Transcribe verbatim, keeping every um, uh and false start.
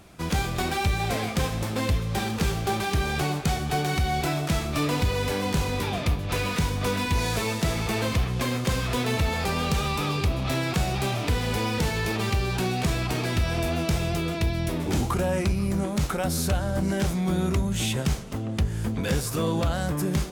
Україно, краса невмируща, не здолати